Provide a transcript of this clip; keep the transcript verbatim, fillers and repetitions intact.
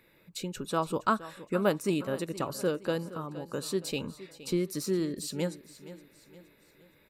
清楚知道说啊，原本自己的这个角色跟啊、呃、某个事情其实只是什么样